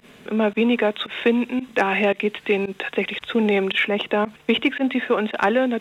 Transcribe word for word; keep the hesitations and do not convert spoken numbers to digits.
immer weniger zu finden. Daher geht es denen tatsächlich zunehmend schlechter. Wichtig sind sie für uns alle.